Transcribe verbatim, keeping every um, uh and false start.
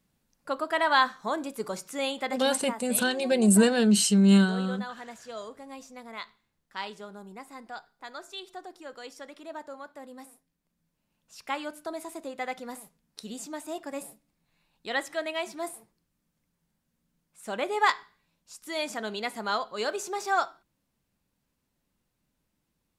ここからは本日ご出演いただきましたBahsettiğin sahneyi ben izlememişim ya. いろいろなお話をお伺いしながら会場の皆さんと楽しいひとときをご一緒できればと思っております。司会を務めさせていただきます桐島聖子です。よろしくお願いします。それでは出演者の皆様をお呼びしましょう。